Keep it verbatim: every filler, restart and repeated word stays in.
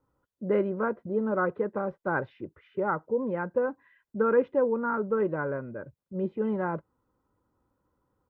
derivat din racheta Starship. Și acum, iată, dorește un al doilea lander. Misiunile